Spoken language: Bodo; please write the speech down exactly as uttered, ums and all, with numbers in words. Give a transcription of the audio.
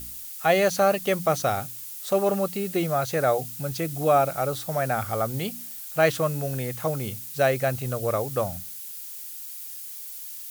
आइएसआर केम्पासआ सबरमती दैमा सेराव मोनसे गुवार आरो समायना हालामनि रायसन मुंनि थावनि जाय गांधीनगरआव दं।